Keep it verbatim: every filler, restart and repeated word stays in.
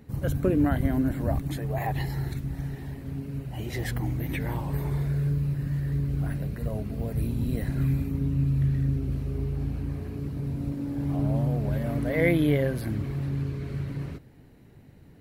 Let's put him right here on this rock, see what happens. He's just gonna venture off like a good old boy that he is. Oh well, there he is. And